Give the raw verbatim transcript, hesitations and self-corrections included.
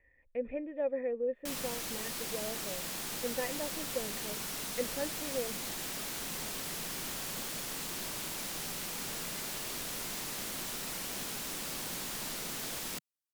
impended over her loose and soft mass of yellow hair, then brightened off his gown coat, and plunged her hand